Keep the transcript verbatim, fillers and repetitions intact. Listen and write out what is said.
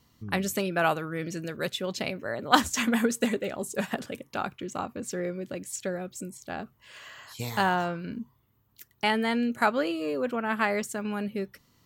I'm just thinking about all the rooms in the ritual chamber. And the last time I was there, they also had like a doctor's office room with like stirrups and stuff. Yeah. Um, and then probably would want to hire someone who